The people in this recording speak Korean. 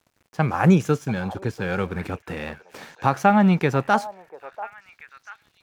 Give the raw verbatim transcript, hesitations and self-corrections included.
참 많이 있었으면 좋겠어요, 여러분의 곁에. 박상아 님께서 따숩